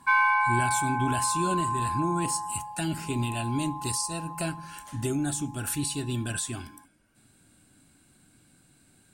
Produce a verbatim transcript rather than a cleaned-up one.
Las ondulaciones de las nubes están generalmente cerca de una superficie de inversión.